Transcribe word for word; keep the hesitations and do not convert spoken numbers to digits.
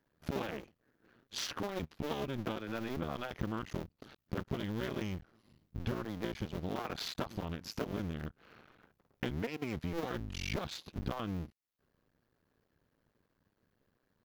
filet. Scraped, flowed, and done. And then even on that commercial, they're putting really dirty dishes with a lot of stuff on it still in there. And maybe if you are just done